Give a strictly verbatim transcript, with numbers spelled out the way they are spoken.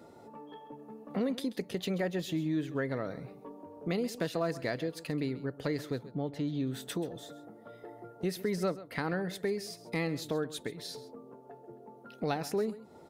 Only keep the kitchen gadgets you use regularly. Many specialized gadgets can be replaced with multi-use tools. This frees up counter space and storage space. Lastly,